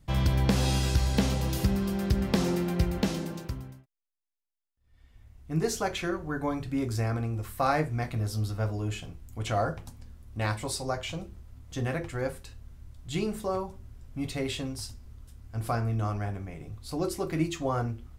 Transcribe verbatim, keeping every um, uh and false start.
In this lecture, we're going to be examining the five mechanisms of evolution, which are natural selection, genetic drift, gene flow, mutations, and finally non-random mating. So let's look at each one